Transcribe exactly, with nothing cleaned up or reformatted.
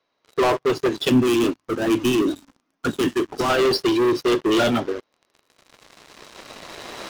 Floppers is generally a good idea, but it requires the user to learn about it.